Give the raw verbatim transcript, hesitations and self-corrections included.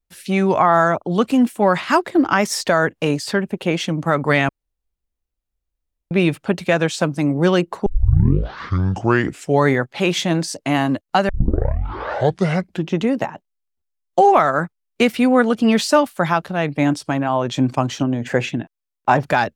if you are looking for, how can I start a certification program? Maybe you've put together something really cool, great for your patients and other. How the heck did you do that? Or if you were looking yourself for, how can I advance my knowledge in functional nutrition? I've got